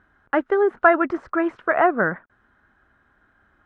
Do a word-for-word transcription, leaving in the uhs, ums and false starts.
I feel as if I were disgraced forever."